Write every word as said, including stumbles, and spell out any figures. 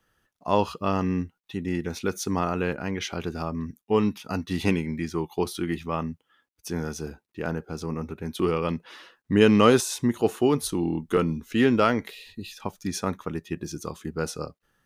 auch an die, die das letzte Mal alle eingeschaltet haben und an diejenigen, die so großzügig waren, beziehungsweise die eine Person unter den Zuhörern, mir ein neues Mikrofon zu gönnen. Vielen Dank. Ich hoffe, die Soundqualität ist jetzt auch viel besser.